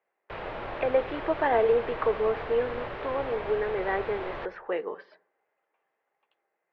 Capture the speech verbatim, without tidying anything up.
El equipo paralímpico bosnio no obtuvo ninguna medalla en estos Juegos.